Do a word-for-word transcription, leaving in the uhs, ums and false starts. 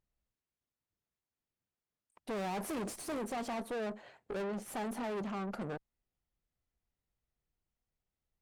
对啊，自己自己在家做，嗯，三菜一汤可能